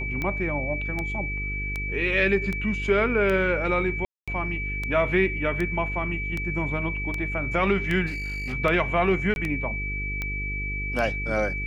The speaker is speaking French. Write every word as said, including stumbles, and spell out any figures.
du mat et on rentrait ensemble. Et elle était toute seule, euh, elle allait voir ma famille. Il y avait, il y avait de ma famille qui était dans un autre côté, enfin, vers le vieux, d'ailleurs vers le vieux Benidorm. Ouais, ouais, ouais.